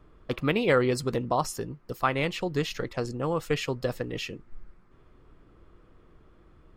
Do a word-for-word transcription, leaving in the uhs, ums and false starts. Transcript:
Like many areas within Boston, the financial district has no official definition.